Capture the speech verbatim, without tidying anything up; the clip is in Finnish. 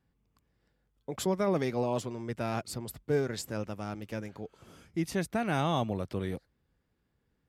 Onko sulla tällä viikolla asunut mitään semmoista pöyristeltävää, mikä niinku... Itse asiassa tänään aamulla tuli jo